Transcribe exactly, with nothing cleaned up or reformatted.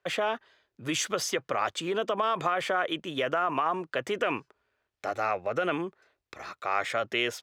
भाषा विश्वस्य प्राचीनतमा भाषा इति यदा मां कथितं तदा वदनं प्रकाशते स्म।